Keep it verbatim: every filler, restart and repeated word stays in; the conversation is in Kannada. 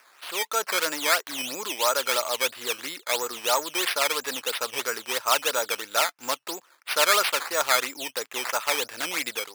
ಶೋಕಾಚರಣೆಯ ಈ ಮೂರು ವಾರಗಳ ಅವಧಿಯಲ್ಲಿ ಅವರು ಯಾವುದೇ ಸಾರ್ವಜನಿಕ ಸಭೆಗಳಿಗೆ ಹಾಜರಾಗಲಿಲ್ಲ ಮತ್ತು ಸರಳ ಸಸ್ಯಾಹಾರಿ ಊಟಕ್ಕೆ ಸಹಾಯಧನ ನೀಡಿದರು.